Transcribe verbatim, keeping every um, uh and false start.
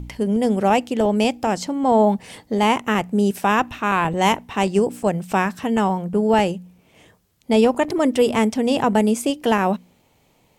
ถึงหนึ่งร้อยกิโลเมตรต่อชั่วโมงและอาจมีฟ้าผ่าและพายุฝนฟ้าคะนองด้วยนายกรัฐมนตรีแอนโทนี อัลบานิซีกล่าว